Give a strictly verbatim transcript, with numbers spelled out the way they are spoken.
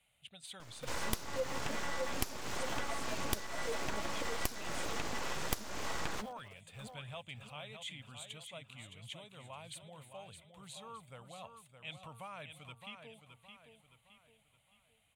Management services. Corient has been helping high achievers just like you enjoy their lives more fully, preserve their wealth, and provide for the people